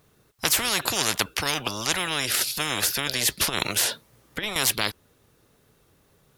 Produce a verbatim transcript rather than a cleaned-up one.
It's really cool that the probe literally flew through these plumes, bringing us back